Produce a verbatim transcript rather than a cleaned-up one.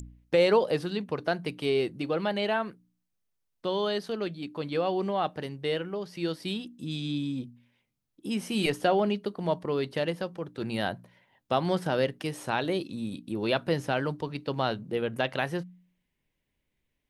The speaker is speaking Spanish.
Pero eso es lo importante, que de igual manera todo eso lo lle- conlleva a uno a aprenderlo sí o sí y, y sí, está bonito como aprovechar esa oportunidad. Vamos a ver qué sale y, y voy a pensarlo un poquito más. De verdad, gracias